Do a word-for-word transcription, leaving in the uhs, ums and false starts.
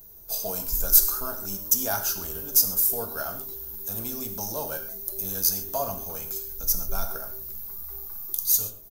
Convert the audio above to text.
point that's currently deactuated. It's in the foreground, and immediately below it is a bottom hoik that's in the background. So